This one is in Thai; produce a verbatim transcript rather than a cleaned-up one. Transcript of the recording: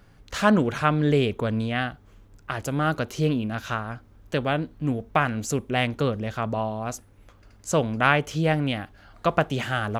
ถ้าหนูทำเลทกว่านี้อาจจะมากกว่าเที่ยงอีกนะคะแต่ว่าหนูปั่นสุดแรงเกิดเลยค่ะบอสส่งได้เที่ยงเนี่ยก็ปาฏิหาริย์แล้ว